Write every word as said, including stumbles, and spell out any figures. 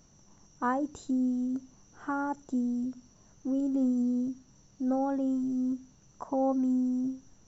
I T, Hattie, Willie, Nolly, Comey